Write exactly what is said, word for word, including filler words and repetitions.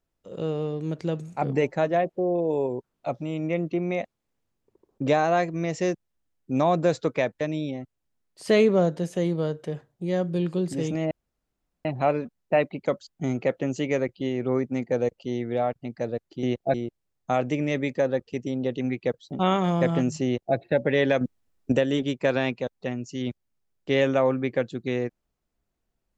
अ, मतलब अब देखा जाए तो अपनी इंडियन टीम में ग्यारह में से नौ दस तो कैप्टन ही है, सही बात है, सही बात है, ये आप बिल्कुल सही। जिसने हर टाइप की कप कैप्टनसी कर रखी। रोहित ने कर रखी, विराट ने कर रखी, अभी हार्दिक ने भी कर रखी थी इंडिया टीम की कैप्टन हाँ हाँ हाँ। कैप्टनसी। अक्षर पटेल अब दिल्ली की कर रहे हैं कैप्टनसी। के एल राहुल भी कर चुके हैं।